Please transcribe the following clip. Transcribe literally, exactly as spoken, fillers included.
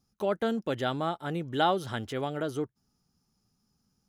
cotton पजामा आनी blouse हांचे वांगडा जोड